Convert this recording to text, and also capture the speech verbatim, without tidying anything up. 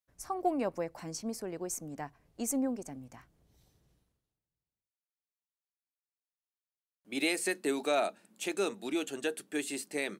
성공 여부에 관심이 쏠리고 있습니다. 이승용 기자입니다. 미래에셋 대우가 최근 무료 전자투표 시스템